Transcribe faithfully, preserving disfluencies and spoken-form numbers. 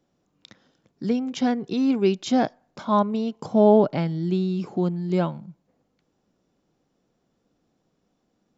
Lim Cherng Yih Richard Tommy Koh and Lee Hoon Leong